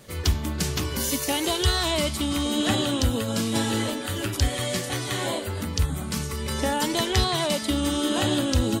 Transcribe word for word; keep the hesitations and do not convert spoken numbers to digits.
Sithanda lethu Thanda lethu